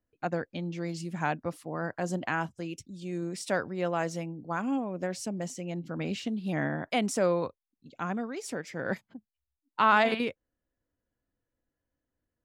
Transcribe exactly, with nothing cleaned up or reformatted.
other injuries you've had before as an athlete, you start realizing, wow, there's some missing information here. And so I'm a researcher. I